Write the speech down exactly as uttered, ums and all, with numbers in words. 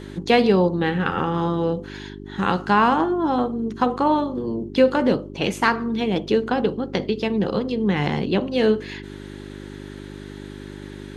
cho dù mà họ họ có um, không có, chưa có được thẻ xanh hay là chưa có được quốc tịch đi chăng nữa, nhưng mà giống như